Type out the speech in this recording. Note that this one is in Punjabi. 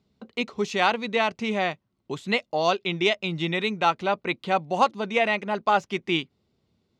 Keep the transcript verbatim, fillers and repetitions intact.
ਇੱਕ ਹੁਸ਼ਿਆਰ ਵਿਦਿਆਰਥੀ ਹੈ। ਉਸ ਨੇ ਆਲ ਇੰਡੀਆ ਇੰਜੀਨੀਅਰਿੰਗ ਦਾਖਲਾ ਪ੍ਰੀਖਿਆ ਬਹੁਤ ਵਧੀਆ ਰੈਂਕ ਨਾਲ ਪਾਸ ਕੀਤੀ।